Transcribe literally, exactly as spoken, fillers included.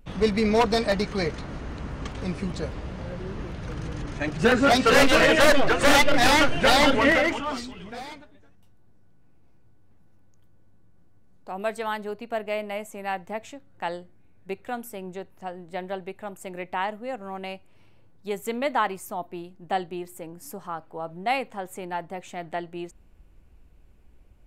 will be more than adequate in future. Thank you. Thank you. तो अमर जवान ज्योति पर गए नए सेना अध्यक्ष कल विक्रम सिंह, जो जनरल विक्रम सिंह रिटायर हुए और उन्होंने ये जिम्मेदारी सौंपी दलबीर सिंह सुहाग को। अब नए थल सेना अध्यक्ष हैं दलबीर